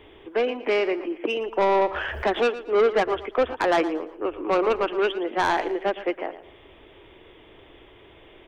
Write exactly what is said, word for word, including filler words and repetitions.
veinte, veinticinco casos nuevos diagnósticos al año. Nos movemos más o menos en, esa, en esas fechas.